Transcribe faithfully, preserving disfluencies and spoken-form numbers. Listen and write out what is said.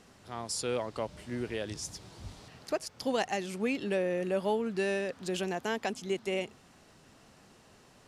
rend ça encore plus réaliste. Toi, tu te trouves à jouer le, le rôle de, de Jonathan quand il était